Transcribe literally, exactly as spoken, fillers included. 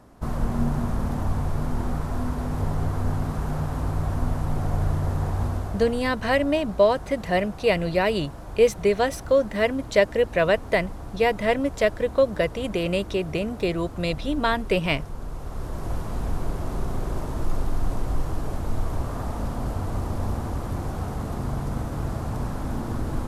दुनिया भर में बौद्ध धर्म के अनुयायी इस दिवस को धर्म चक्र प्रवर्तन या धर्म चक्र को गति देने के दिन के रूप में भी मानते हैं।